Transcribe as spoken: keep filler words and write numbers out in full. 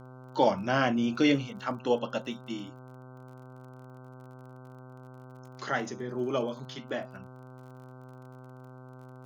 ก่อนหน้านี้ก็ยังเห็นทำตัวปกติดีใครจะไปรู้เราว่าเขาคิดแบบนั้น